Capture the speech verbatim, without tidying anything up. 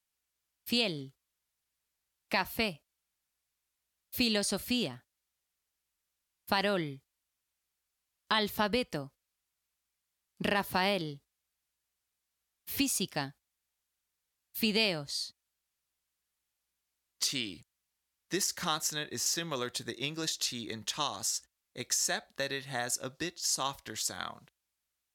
fiel, café, filosofía, farol, alfabeto, Rafael, física, fideos. T. This consonant is similar to the English T in toss, except that it has a bit softer sound.